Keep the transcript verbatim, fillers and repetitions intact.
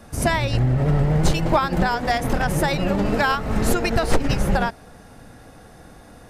sei cinquanta a destra, sei lunga, subito a sinistra.